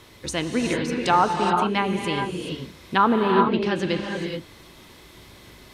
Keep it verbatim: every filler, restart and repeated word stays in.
and readers of Dog Fancy magazine, nominated because of its